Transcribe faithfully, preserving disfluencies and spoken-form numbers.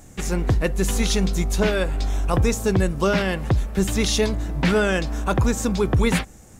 A decision deter, I listen and learn, position burn, I glisten with wisdom.